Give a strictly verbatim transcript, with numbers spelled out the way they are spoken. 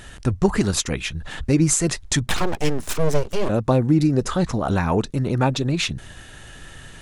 The book illustration may be said to come in through the ear by reading the title aloud in imagination.